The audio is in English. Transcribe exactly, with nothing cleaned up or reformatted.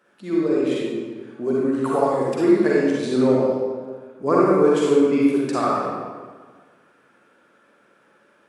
Calculation would require three pages in all, one of which would be for time.